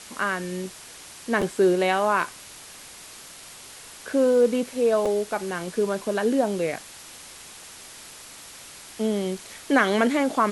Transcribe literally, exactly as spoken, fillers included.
อ่านหนังสือแล้วอ่ะคือดีเทลกับหนังคือมันคนละเรื่องเลยอ่ะอืมหนังมันให้ความ